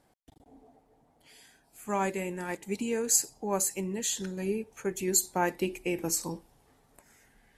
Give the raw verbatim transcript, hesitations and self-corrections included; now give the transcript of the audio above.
Friday Night Videos was initially produced by Dick Ebersol.